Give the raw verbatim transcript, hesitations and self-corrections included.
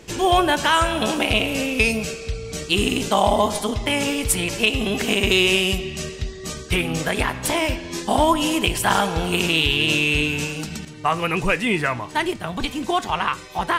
我那革命已多數地址聽聽，聽得一切可以的聲音。大哥，能快進一下嗎？那你等不及聽過潮了。好的。